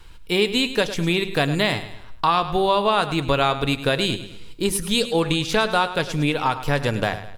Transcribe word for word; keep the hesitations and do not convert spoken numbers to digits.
एह्‌दी कश्मीर कन्नै आबो-हवा दी बराबरी करी इसगी ओडिशा दा कश्मीर आखेआ जंदा ऐ।